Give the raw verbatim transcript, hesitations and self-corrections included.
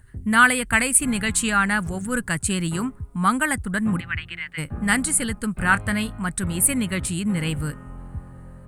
நாளைய கடைசி நிகழ்ச்சியான ஒவ்வொரு கச்சேரியும் மங்களத்துடன் முடிவடைகிறது. நன்றி செலுத்தும் பிரார்த்தனை மற்றும் இசை நிகழ்ச்சியின் நிறைவு.